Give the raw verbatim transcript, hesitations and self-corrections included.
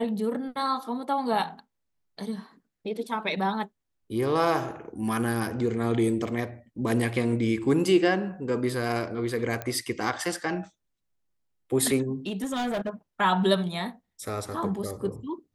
jurnal, kamu tahu nggak? Aduh, itu capek banget. Iyalah, mana jurnal di internet banyak yang dikunci kan, nggak bisa nggak bisa gratis kita akses kan, pusing. Itu salah satu problemnya. Salah satu Kampusku problem. tuh